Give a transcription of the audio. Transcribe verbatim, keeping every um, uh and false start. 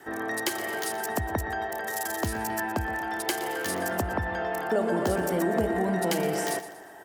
locutor t v punto es